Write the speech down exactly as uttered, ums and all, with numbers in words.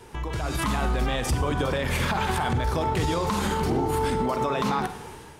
Cobra al final de mes y voy de oreja, mejor que yo, uff, guardo la imagen.